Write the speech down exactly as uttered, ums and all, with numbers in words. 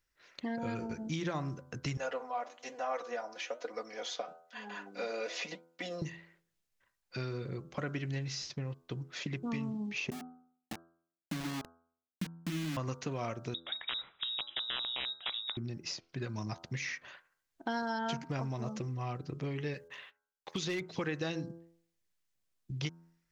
Ee, Ha. İran dinarım vardı. Dinardı yanlış hatırlamıyorsam. Hmm. Ee, Filipin e, para birimlerinin ismini unuttum. Filipin Hmm. bir şey manatı vardı. Birimlerin ismi de manatmış. Aa, Türkmen tamam. manatım vardı. Böyle Kuzey Kore'den